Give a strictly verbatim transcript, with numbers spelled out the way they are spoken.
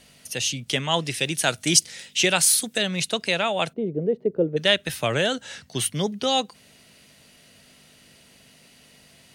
și chemau diferiți artiști și era super mișto că erau artiști. Gândește că îl vedeai pe Pharrell cu Snoop Dogg,